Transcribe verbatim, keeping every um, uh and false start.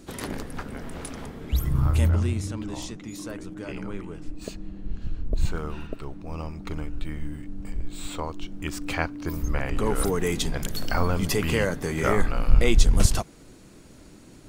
I can't believe some of the shit these psychs have gotten away with. So the one I'm gonna do is such is Captain Mayo. Go for it, Agent. You take care out there, you hear? Agent, let's talk.